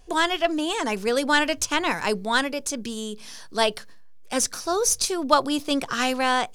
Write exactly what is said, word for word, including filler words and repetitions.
wanted a man. I really wanted a tenor. I wanted it to be like as close to what we think Ira